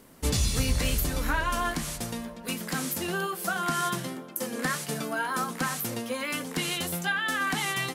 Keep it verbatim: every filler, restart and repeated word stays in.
We beat too hard, we've come too far to knock you out, got to get this started.